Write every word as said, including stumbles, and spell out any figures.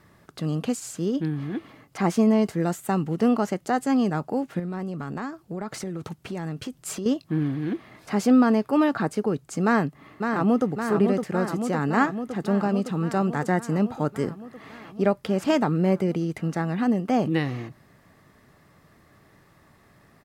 중인 캐시. 음. 자신을 둘러싼 모든 것에 짜증이 나고 불만이 많아 오락실로 도피하는 피치. 음. 자신만의 꿈을 가지고 있지만 아무도 목소리를 아무도 들어주지 봐, 않아 아무도 자존감이 아무도 점점 봐, 낮아지는 아무도 버드. 봐, 아무도 봐, 이렇게 세 남매들이 등장을 하는데 네.